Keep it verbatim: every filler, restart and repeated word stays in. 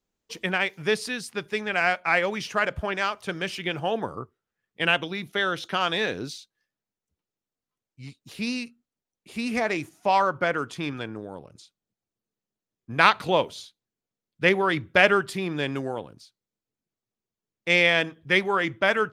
and I this is the thing that I, I always try to point out to Michigan Homer, and I believe Ferris Khan is, he he had a far better team than New Orleans. Not close. They were a better team than New Orleans. And they were a better